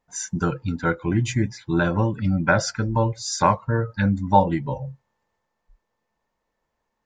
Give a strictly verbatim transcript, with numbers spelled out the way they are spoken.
the intercollegiate level in basketball, soccer, and volleyball.